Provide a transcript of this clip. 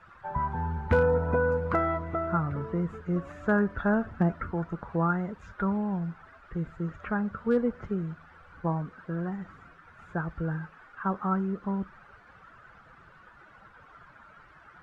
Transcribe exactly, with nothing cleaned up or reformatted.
Oh, this is so perfect for the quiet storm. This is tranquility from Les Sabla. How are you all